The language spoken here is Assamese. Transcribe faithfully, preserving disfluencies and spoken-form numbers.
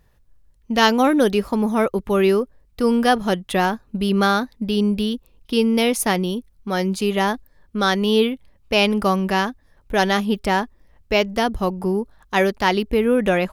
ডাঙৰ নদীসমূহৰ উপৰিও তুঙ্গাভদ্ৰা, বিমা, ডিণ্ডি, কিন্নেৰসাণী, মঞ্জীৰা, মানেইৰ, পেনগংগা, প্ৰণাহিতা, পেড্ডাভগু আৰু তালিপেৰুৰ দৰে